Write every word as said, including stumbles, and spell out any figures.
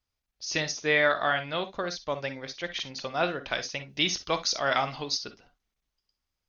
Since there are no corresponding restrictions on advertising, these blocks are unhosted.